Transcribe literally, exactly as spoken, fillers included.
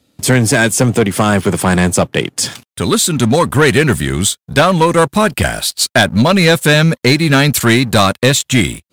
Turns at seven thirty-five with a finance update. To listen to more great interviews, download our podcasts at money f m eight nine three dot s g.